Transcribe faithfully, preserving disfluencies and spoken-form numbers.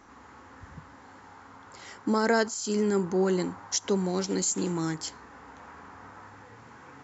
марат сильно болен что можно снимать